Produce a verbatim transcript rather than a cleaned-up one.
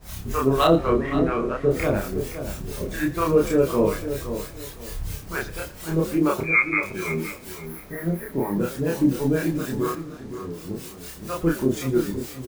un giorno un altro vengo da Toscana, oggi ritorno a Ceracoli. Questa è la prima opzione. E la seconda, neanche il pomeriggio di giorno, dopo il consiglio di